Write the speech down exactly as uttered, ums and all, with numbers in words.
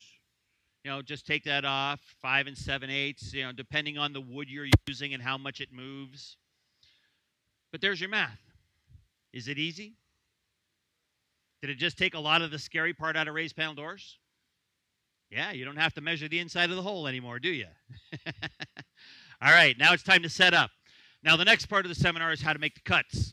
You know, just take that off, five and seven eighths, you know, depending on the wood you're using and how much it moves. But there's your math. Is it easy? Did it just take a lot of the scary part out of raised panel doors? Yeah, you don't have to measure the inside of the hole anymore, do you? All right, now it's time to set up. Now the next part of the seminar is how to make the cuts.